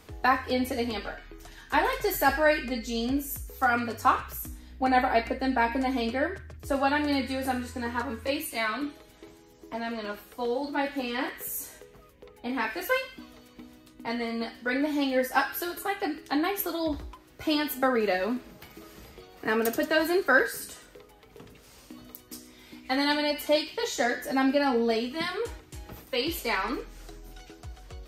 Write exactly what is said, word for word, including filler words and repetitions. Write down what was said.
back into the hamper. I like to separate the jeans from the tops whenever I put them back in the hanger. So what I'm gonna do is I'm just gonna have them face down, and I'm gonna fold my pants in half this way, and then bring the hangers up so it's like a, a nice little pants burrito. And I'm gonna put those in first. And then I'm gonna take the shirts and I'm gonna lay them face down.